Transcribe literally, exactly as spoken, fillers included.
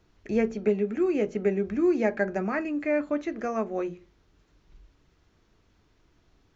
Я тебя люблю, я тебя люблю, я когда маленькая хочет головой.